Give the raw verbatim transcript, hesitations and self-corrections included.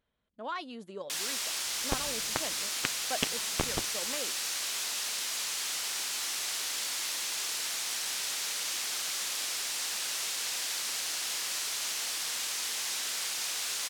Now I use the old Eureka, not only for tinsel, but it's here still made.